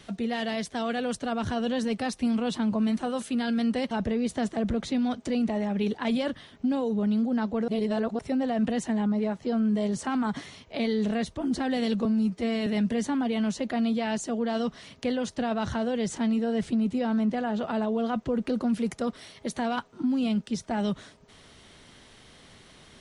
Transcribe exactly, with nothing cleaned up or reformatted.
Pilar, a esta hora los trabajadores de Casting Rosa han comenzado finalmente la prevista hasta el próximo treinta de abril. Ayer no hubo ningún acuerdo de la locución de la empresa en la mediación del SAMA. El responsable del comité de empresa, Mariano Secanella, ha asegurado que los trabajadores han ido definitivamente a la, a la huelga porque el conflicto estaba muy enquistado.